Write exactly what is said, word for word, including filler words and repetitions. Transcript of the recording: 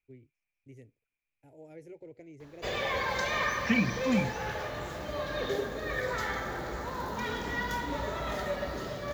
Uy, dicen. O a veces lo colocan y dicen gracias. Sí, uy.